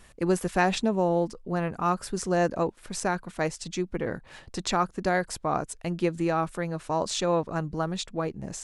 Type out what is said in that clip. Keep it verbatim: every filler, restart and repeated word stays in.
It was the fashion of old, when an ox was led out for sacrifice to Jupiter, to chalk the dark spots and give the offering a false show of unblemished whiteness.